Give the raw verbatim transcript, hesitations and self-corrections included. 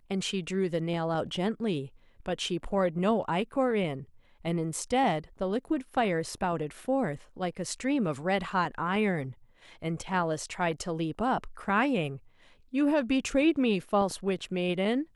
and she drew the nail out gently, but she poured no ichor in, and instead the liquid fire spouted forth like a stream of red-hot iron. And Talus tried to leap up, crying, "You have betrayed me, false witch maiden!"